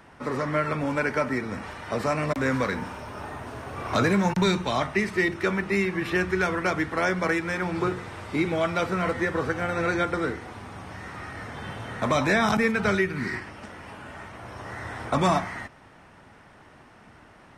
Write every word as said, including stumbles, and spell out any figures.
പത്രസമ്മേളനം മൂന്നരക്കാ തീരുന്നത്, അവസാനമാണ് അദ്ദേഹം പറയുന്നത്. അതിനു മുമ്പ് പാർട്ടി സ്റ്റേറ്റ് കമ്മിറ്റി ഈ വിഷയത്തിൽ അവരുടെ അഭിപ്രായം പറയുന്നതിന് മുമ്പ് ഈ മോഹൻദാസ് നടത്തിയ പ്രസംഗമാണ് നിങ്ങൾ കേട്ടത്. അപ്പൊ അദ്ദേഹം ആദ്യം തന്നെ തള്ളിയിട്ടുണ്ട്. അപ്പൊ